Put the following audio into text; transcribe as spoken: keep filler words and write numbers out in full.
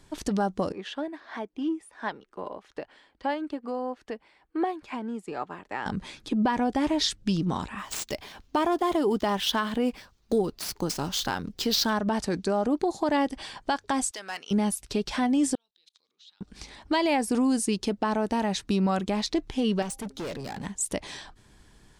گفت و با ایشان حدیث همی گفت تا اینکه گفت من کنیزی آوردم که برادرش بیمار است. برادر او در شهر قدس گذاشتم که شربت و دارو بخورد و قصد من این است که کنیز را بفروشم. ولی از روزی که برادرش بیمار گشته پیوسته گریان است.